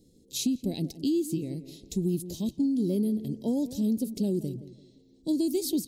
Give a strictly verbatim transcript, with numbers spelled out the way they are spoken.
cheaper and easier to weave cotton, linen and all kinds of clothing, although this was